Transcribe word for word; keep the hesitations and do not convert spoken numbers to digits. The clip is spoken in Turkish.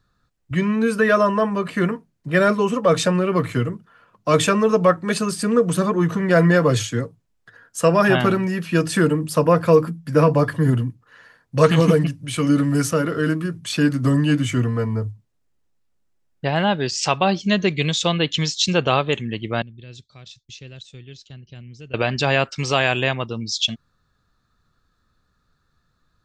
Gündüz de yalandan bakıyorum. Genelde oturup akşamları bakıyorum. Akşamları da bakmaya çalıştığımda bu sefer uykum gelmeye başlıyor. Sabah Ha. yaparım deyip yatıyorum. Sabah kalkıp bir daha bakmıyorum. Bakmadan gitmiş oluyorum vesaire. Öyle bir şeydi, döngüye düşüyorum ben de. Yani abi sabah yine de günün sonunda ikimiz için de daha verimli gibi. Hani birazcık karşıt bir şeyler söylüyoruz kendi kendimize de. Bence hayatımızı ayarlayamadığımız için.